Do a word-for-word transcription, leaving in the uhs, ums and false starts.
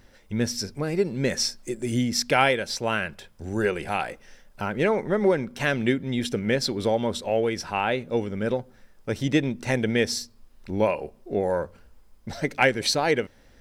He missed it. Well, he didn't miss. It, he skied a slant really high. Um, you know, remember when Cam Newton used to miss? It was almost always high over the middle. Like, he didn't tend to miss low or like either side of it.